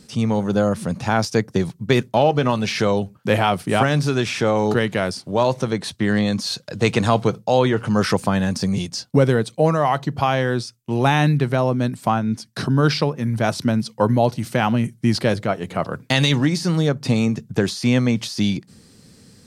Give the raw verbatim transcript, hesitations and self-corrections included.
team over there are fantastic. They've been, all been on the show. They have, yeah. Friends of the show. Great guys. Wealth of experience. They can help with all your commercial financing needs. Whether it's owner-occupiers, land development funds, commercial investments, or multifamily, these guys got you covered. And they recently obtained their C M H C